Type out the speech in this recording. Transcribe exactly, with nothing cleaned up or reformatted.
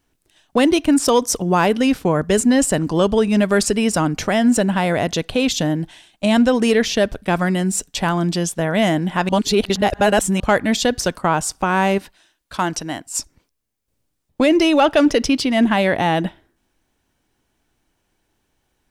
Wendy consults widely for business and global universities on trends in higher education and the leadership governance challenges therein, having partnerships across five continents. Wendy, welcome to Teaching in Higher Ed.